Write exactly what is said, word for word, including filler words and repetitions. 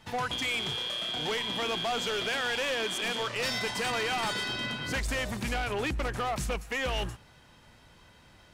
fourteen, waiting for the buzzer. There it is, and we're into Teliop. sixty-eight fifty-nine, leaping across the field.